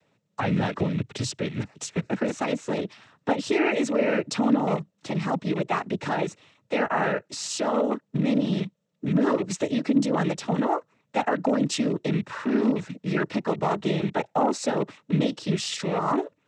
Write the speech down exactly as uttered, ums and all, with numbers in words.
I'm not going to participate in that. Precisely. But here is where tonal can help you with that, because there are so many moves that you can do on the tonal that are going to improve your pickleball game, but also make you strong